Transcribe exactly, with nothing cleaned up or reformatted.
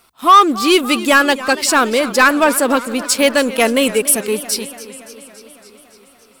हम जीव विज्ञानक कक्षा में जानवर सभक विच्छेदन के नहीं देख सकैत छी।